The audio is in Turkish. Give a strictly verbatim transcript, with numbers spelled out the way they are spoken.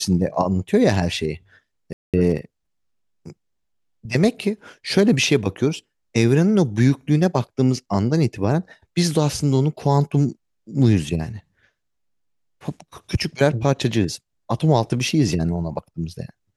içinde anlatıyor ya her şeyi. E, demek ki şöyle bir şeye bakıyoruz. Evrenin o büyüklüğüne baktığımız andan itibaren biz de aslında onun kuantumuyuz yani. Küçük birer parçacığız. Atom altı bir şeyiz yani ona baktığımızda yani.